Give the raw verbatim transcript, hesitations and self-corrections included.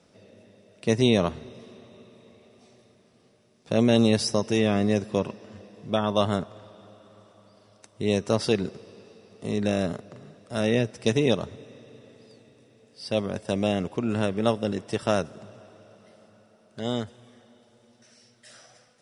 كثيرة، فمن يستطيع أن يذكر بعضها؟ هي تصل إلى آيات كثيرة، سبع ثمان كلها بلفظ الاتخاذ. ها